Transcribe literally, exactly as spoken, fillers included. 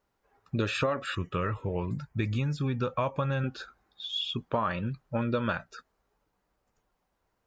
The sharpshooter hold begins with the opponent supine on the mat.